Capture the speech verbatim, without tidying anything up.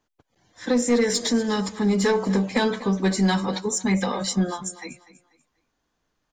Fryzjer jest czynny od poniedziałku do piątku w godzinach od ósmej do osiemnastej.